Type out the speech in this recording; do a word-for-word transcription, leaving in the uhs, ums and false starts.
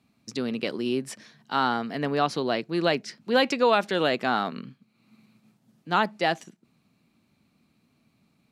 doing to get leads. Um, and then we also like we liked we like to go after like um not death